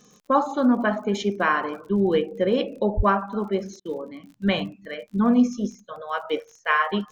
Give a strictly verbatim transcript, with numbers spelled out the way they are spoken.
Possono partecipare due, tre o quattro persone, mentre non esistono avversari